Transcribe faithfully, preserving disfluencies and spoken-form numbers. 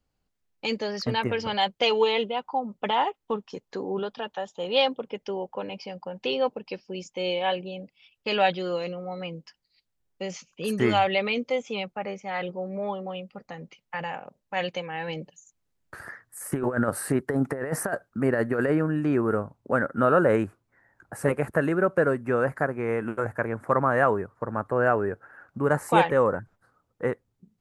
Entonces una Entiendo. persona te vuelve a comprar porque tú lo trataste bien, porque tuvo conexión contigo, porque fuiste alguien que lo ayudó en un momento. Pues Sí. indudablemente sí me parece algo muy, muy importante para, para el tema de ventas. Sí, bueno, si te interesa, mira, yo leí un libro, bueno, no lo leí, sé que está el libro, pero yo descargué, lo descargué en forma de audio, formato de audio. Dura siete ¿Cuál? horas. Eh,